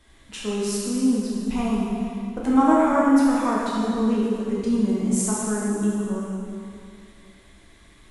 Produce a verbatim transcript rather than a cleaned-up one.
Troy screams with pain, but the mother hardens her heart in the belief that the demon is suffering equally.